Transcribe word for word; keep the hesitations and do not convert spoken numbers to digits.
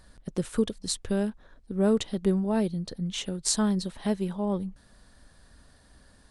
At the foot of the spur, the road had been widened and showed signs of heavy hauling.